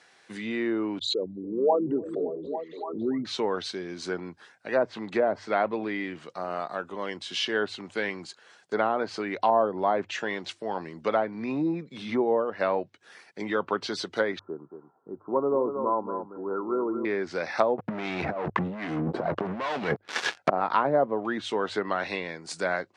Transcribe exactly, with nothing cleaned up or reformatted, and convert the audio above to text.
view some wonderful resources, and I got some guests that I believe uh, are going to share some things that honestly are life transforming. But I need your help and your participation. It's one of those moments where it really is a help me, help you type of moment. Uh, I have a resource in my hands that